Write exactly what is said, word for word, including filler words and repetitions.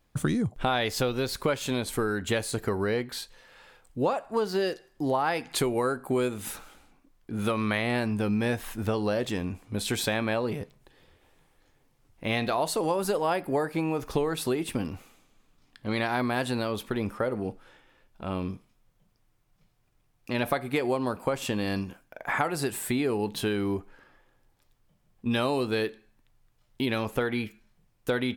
for you. Hi, so this question is for Jessica Riggs. What was it like to work with the man, the myth, the legend, Mister Sam Elliott? And also, what was it like working with Cloris Leachman? I mean, I imagine that was pretty incredible. Um, and if I could get one more question in, how does it feel to know that, you know, thirty, thirty